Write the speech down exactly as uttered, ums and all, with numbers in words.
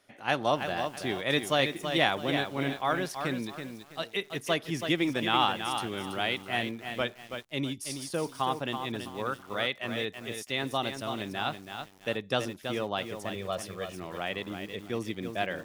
I love that, I love too, that and it's like, it's like yeah, when yeah, when, when an artist, artist can, can uh, it, it's like he's, he's giving like the nods, nods to him, right? To him, right? And, and but but and he's, and he's so confident, confident in his work, in his work right? And right? that it, it stands on its own enough that it doesn't feel like it's any less original, right? It even, it feels even better.